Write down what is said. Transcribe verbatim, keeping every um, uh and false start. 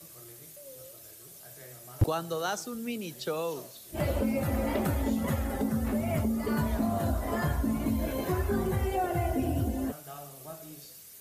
Cuando das un mini show.